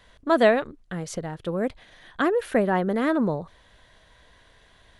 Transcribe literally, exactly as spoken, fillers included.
"Mother," I said afterward, "I'm afraid I am an animal."